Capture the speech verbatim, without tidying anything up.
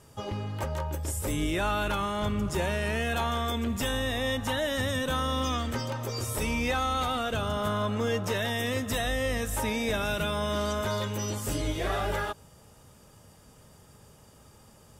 Siya Ram Jai Ram Jai Jai Ram, Siya Ram Jai Jai Siya Ram, Siya Ram.